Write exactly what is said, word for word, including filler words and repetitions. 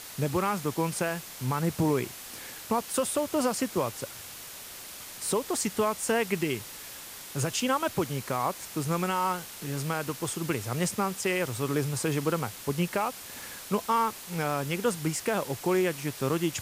nebo nás dokonce manipulují. No a co jsou to za situace? Jsou to situace, kdy začínáme podnikat, to znamená, že jsme doposud byli zaměstnanci, rozhodli jsme se, že budeme podnikat, no a někdo z blízkého okolí, ať už je to rodič,